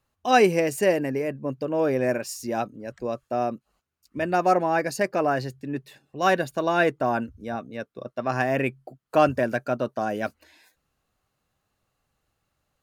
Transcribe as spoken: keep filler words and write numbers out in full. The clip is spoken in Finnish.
aiheeseen, eli Edmonton Oilers. Ja, ja tuota, mennään varmaan aika sekalaisesti nyt laidasta laitaan ja, ja tuota, vähän eri kanteelta katsotaan. Ja